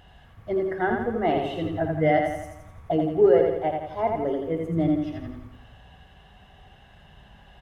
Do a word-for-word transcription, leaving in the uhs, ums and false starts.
In the confirmation of this, a wood at Hadley is mentioned.